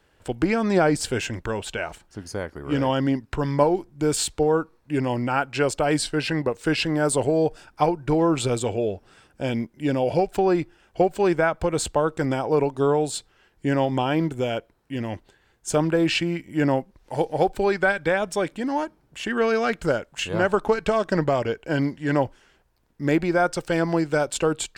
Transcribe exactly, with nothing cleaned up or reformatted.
Be on the Ice Fishing Pro staff. That's exactly right. You know, I mean, promote this sport, you know, not just ice fishing, but fishing as a whole, outdoors as a whole. And, you know, hopefully, hopefully that put a spark in that little girl's, you know, mind that, you know, someday she, you know, ho- hopefully that dad's like, you know what? She really liked that. She yeah. never quit talking about it. And, you know, maybe that's a family that starts